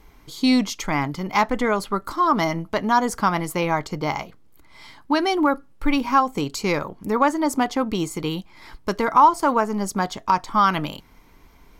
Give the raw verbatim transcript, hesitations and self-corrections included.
huge trend, and epidurals were common, but not as common as they are today. Women were pretty healthy too. There wasn't as much obesity, but there also wasn't as much autonomy.